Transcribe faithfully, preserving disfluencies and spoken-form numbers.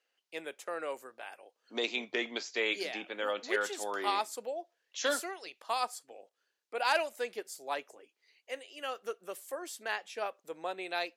in the turnover battle. Making big mistakes yeah, deep in their own territory. Which is possible. Sure. It's certainly possible. But I don't think it's likely. And, you know, the, the first matchup, the Monday night